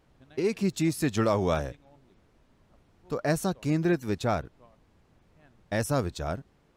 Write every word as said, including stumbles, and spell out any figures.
एक ही चीज से जुड़ा हुआ है। तो ऐसा केंद्रित विचार, ऐसा विचार